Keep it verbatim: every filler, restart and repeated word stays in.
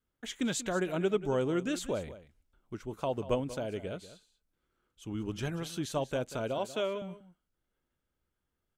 We're actually going to start it under the broiler this way, which we'll call the bone side, I guess. So we will generously salt that side also.